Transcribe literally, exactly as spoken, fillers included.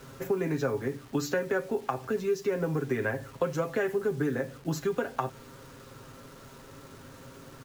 iPhone लेने जाओगे उस टाइम पे आपको आपका जीएसटीआई नंबर देना है और जो आपके आईफोन का बिल है उसके ऊपर आप